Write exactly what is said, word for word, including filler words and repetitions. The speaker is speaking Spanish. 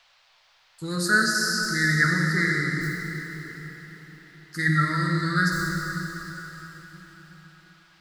cosas que digamos que, que no, no, des-